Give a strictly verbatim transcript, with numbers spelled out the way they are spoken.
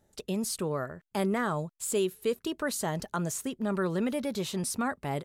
in-store. And now, save fifty percent on the Sleep Number limited edition smart bed,